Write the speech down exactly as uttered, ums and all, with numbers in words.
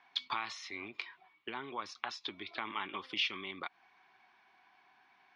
passing, Lang was asked to become an official member.